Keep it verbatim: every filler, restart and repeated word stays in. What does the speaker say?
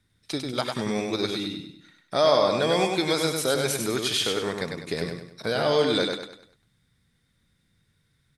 اللحمة موجودة فيه. اه انما ممكن مثلا تسألني سندوتش الشاورما كان بكام، انا اقول لك.